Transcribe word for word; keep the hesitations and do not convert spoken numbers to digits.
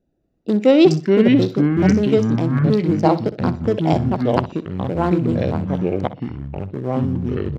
Injuries to the passengers and crew resulted after the aircraft had hit the runway.